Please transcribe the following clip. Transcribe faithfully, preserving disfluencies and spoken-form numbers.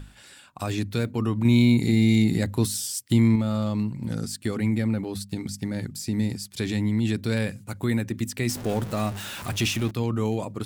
A že to je podobný i jako s tím s curingem nebo s, tím, s těmi psími spřeženími, že to je takový netypický sport a, a Češi do toho jdou a prostě